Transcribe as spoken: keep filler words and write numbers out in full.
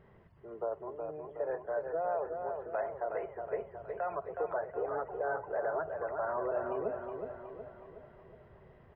Babunya terasa untuk baik sampai sampai kamu itu pasti makan selamat bersama ini.